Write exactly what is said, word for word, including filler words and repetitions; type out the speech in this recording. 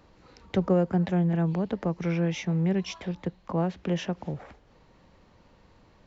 итоговая контрольная работа по окружающему миру четвертый класс плешаков